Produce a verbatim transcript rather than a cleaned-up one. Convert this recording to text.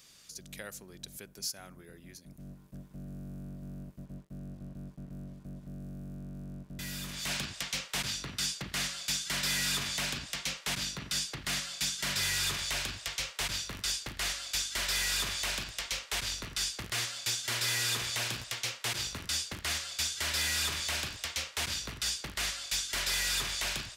adjusted carefully to fit the sound we are using.